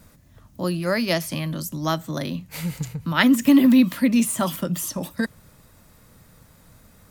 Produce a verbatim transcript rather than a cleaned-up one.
Well, your yes and was lovely. Mine's going to be pretty self-absorbed.